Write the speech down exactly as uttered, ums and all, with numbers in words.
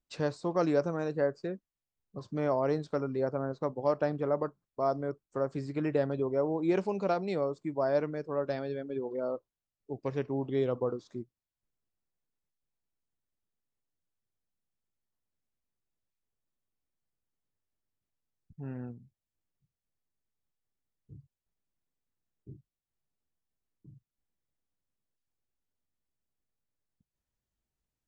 छह सौ का लिया था मैंने शायद से। उसमें ऑरेंज कलर लिया था मैंने, उसका बहुत टाइम चला बट बाद में थोड़ा फिजिकली डैमेज हो गया। वो ईयरफोन खराब नहीं हुआ, उसकी वायर में थोड़ा डैमेज वैमेज हो गया, ऊपर से टूट गई रबड़ उसकी। हम्म।